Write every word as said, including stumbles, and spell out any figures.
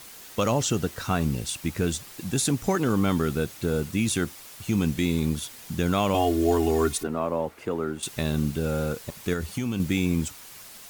but also the kindness, because it's important to remember that uh, these are human beings. They're not all warlords. They're not all killers, and uh, they're human beings